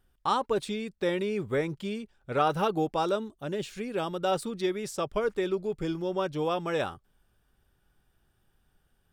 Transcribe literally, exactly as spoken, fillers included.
આ પછી, તેણી 'વેંકી', 'રાધા ગોપાલમ' અને 'શ્રી રામદાસુ' જેવી સફળ તેલુગુ ફિલ્મોમાં જોવા મળ્યાં.